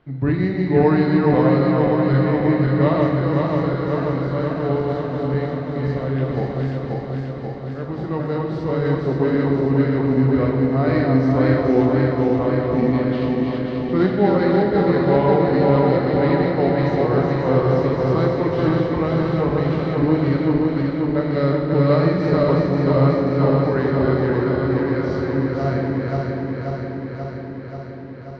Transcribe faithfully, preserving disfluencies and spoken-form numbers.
Bringing glory to your life, and God,